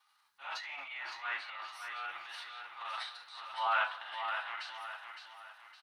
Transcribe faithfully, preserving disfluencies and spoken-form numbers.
Thirteen years later, a third mission burst survived and